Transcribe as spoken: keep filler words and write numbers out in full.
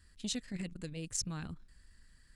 She shook her head with a vague smile.